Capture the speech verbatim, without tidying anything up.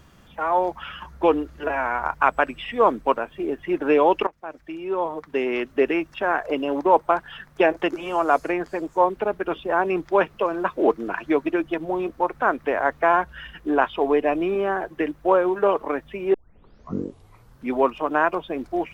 Chao, con la aparición, por así decir, de otros partidos de derecha en Europa que han tenido la prensa en contra, pero se han impuesto en las urnas. Yo creo que es muy importante. Acá la soberanía del pueblo reside y Bolsonaro se impuso